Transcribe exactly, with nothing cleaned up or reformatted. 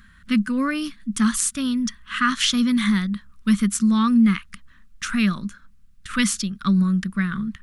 The gory, dust-stained, half-shaven head, with its long neck, trailed, twisting along the ground.